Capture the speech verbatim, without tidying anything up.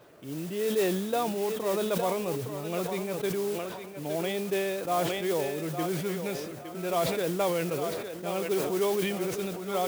ഇന്ത്യയിലെ എല്ലാ മോട്ടറും അതല്ല പറയുന്നത്. ഞങ്ങൾക്ക് ഇങ്ങനത്തെ ഒരു നോണയിൻ്റെ രാഷ്ട്രീയമോ ഒരു ഡിവിഷൻസിൻ്റെ രാഷ്ട്രീയം അല്ല വേണ്ടത്. ഞങ്ങൾക്കൊരു പുരോഗതിയും വികസനത്തിനും